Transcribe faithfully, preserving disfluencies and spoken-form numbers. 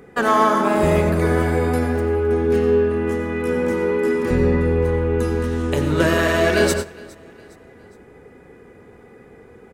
And our maker, and let us